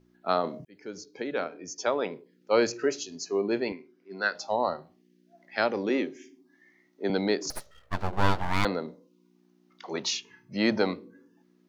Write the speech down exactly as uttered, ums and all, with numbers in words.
Um, because Peter is telling those Christians who are living in that time how to live in the midst of the world around them, which viewed them